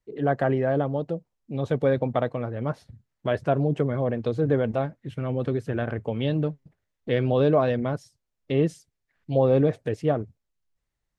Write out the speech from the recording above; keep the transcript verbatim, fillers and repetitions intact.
la calidad de la moto no se puede comparar con las demás. Va a estar mucho mejor. Entonces, de verdad, es una moto que se la recomiendo. El modelo, además, es modelo especial.